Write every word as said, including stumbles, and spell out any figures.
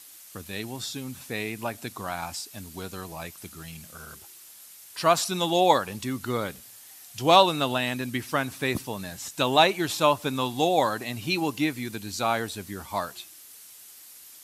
for they will soon fade like the grass and wither like the green herb. Trust in the Lord and do good. Dwell in the land and befriend faithfulness. Delight yourself in the Lord, and he will give you the desires of your heart.